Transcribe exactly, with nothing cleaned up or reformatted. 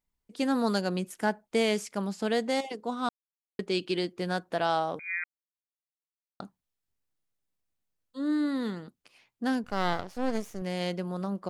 きなものが見つかって、しかもそれでご飯食べていけるってなったら、うん。なんか、そうですね。でもなんか、